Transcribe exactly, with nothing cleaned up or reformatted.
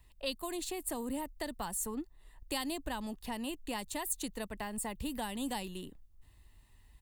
एकोणीसशे चौऱ्याहत्तर पासून त्याने प्रामुख्याने त्याच्याच चित्रपटांसाठी गाणी गायली.